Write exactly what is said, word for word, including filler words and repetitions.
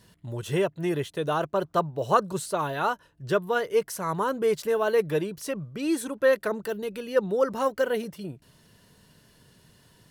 मुझे अपनी रिश्तेदार पर तब बहुत गुस्सा आया जब वह एक सामान बेचने वाले गरीब से बीस रुपये कम करने के लिए मोल भाव कर रही थीं।